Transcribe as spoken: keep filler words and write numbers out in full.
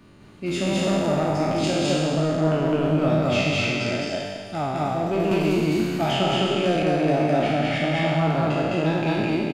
এই সমস্ত চিকিৎসা করার পর রোগীগুলো শেষ হয়ে যায়। রোগী যদি শ্বাসকষ্ট